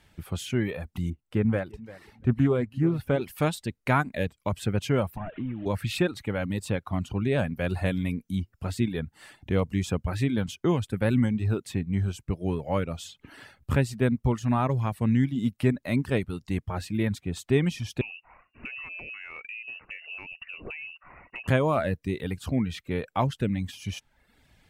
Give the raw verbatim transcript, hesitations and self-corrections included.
forsøge at blive genvalgt. Det bliver i givet fald første gang, at observatører fra E U officielt skal være med til at kontrollere en valghandling i Brasilien. Det oplyser Brasiliens øverste valgmyndighed til nyhedsbureauet Reuters. Præsident Bolsonaro har for nylig igen angrebet det brasilianske stemmesystem. Kræver, at det elektroniske afstemningssystem